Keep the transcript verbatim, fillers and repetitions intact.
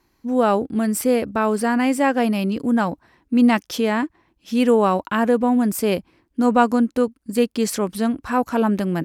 खाबुआव मोनसे बावजानाय जागायनायनि उनाव, मीनाक्षीआ हिर'आव आरोबाव मोनसे नवागन्तुक जेकी श्र'फजों फाव खालामदोंमोन।